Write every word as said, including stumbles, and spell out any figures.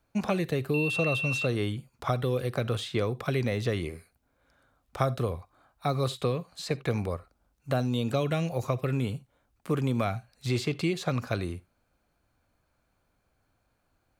फालिथायखौ सरासनस्रायै भाद एकादशियाव फालिनाय जायो। भाद्र, आगस्ट, सेप्तेम्बर दाननि गावदां अखाफोरनि पुर्णिमा जिसेथि सानखालि।